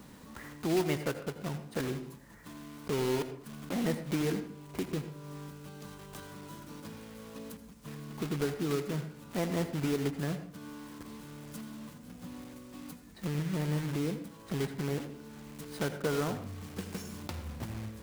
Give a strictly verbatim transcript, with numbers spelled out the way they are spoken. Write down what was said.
To में search करता हूँ, चलिए तो एन एस डी एल, ठीक है, कुछ गलती हो क्या, एन एस डी एल लिखना है, चलिए एन एस डी एल, चलिए इसको मैं सर्च कर रहा हूँ।